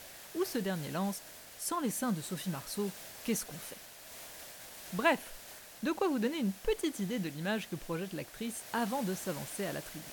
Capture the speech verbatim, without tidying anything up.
où ce dernier lance « Sans les seins de Sophie Marceau, qu'est-ce qu'on fait ?» Bref, de quoi vous donner une petite idée de l'image que projette l'actrice avant de s'avancer à la tribune.